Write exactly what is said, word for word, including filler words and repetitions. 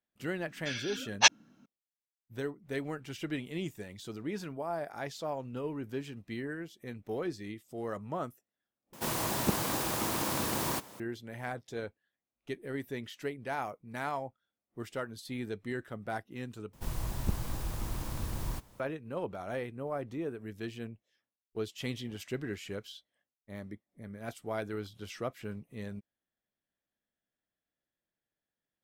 during that transition, they weren't distributing anything. So the reason why I saw no Revision beers in Boise for a month, and they had to get everything straightened out. Now we're starting to see the beer come back into the... I didn't know about it. I had no idea that Revision was changing distributorships, and, be, and that's why there was disruption in